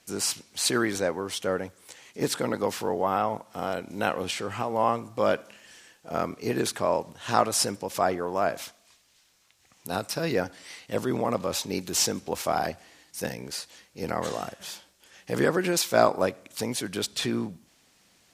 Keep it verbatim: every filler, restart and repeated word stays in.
this series that we're starting. It's going to go for a while. Uh, not really sure how long, but um, it is called How to Simplify Your Life. Now, I'll tell you, every one of us need to simplify things in our lives. Have you ever just felt like things are just too